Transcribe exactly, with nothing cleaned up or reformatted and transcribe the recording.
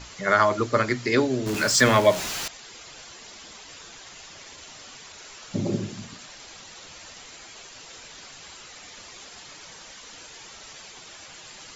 يعني انا هقول لكم انا جبت ايه ونقسمها برضه.